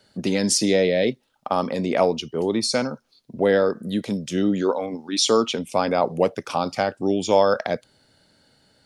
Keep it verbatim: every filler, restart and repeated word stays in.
the N C A A um, and the Eligibility Center, where you can do your own research and find out what the contact rules are at